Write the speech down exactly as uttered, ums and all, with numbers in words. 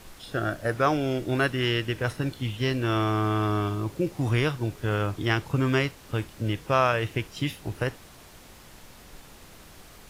Eh ben, on, on a des, des personnes qui viennent euh, concourir, donc euh, il y a un chronomètre qui n'est pas effectif en fait.